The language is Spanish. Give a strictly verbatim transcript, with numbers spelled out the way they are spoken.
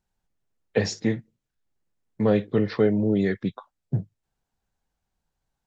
Es que Michael fue muy épico.